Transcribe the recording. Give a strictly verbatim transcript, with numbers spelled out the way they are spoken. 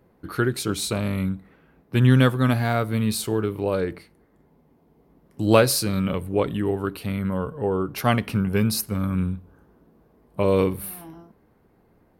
The critics are saying, then you're never going to have any sort of like lesson of what you overcame, or, or trying to convince them of